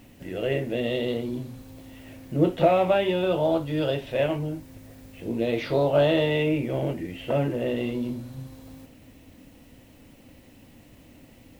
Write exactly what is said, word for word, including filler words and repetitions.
du réveil. Nous travaillerons dur et ferme sous les chauds rayons du soleil.